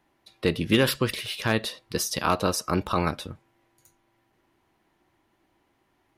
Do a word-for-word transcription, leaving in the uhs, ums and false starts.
der die Widersprüchlichkeit des Theaters anprangerte.